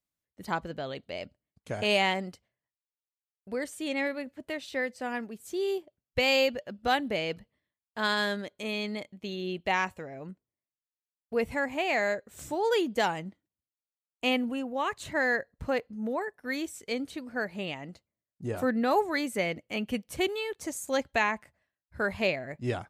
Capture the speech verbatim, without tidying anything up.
the top of the building, babe. Okay. And we're seeing everybody put their shirts on. We see Babe, Bun Babe, um, in the bathroom with her hair fully done. And we watch her put more grease into her hand yeah. for no reason and continue to slick back her hair. Yeah.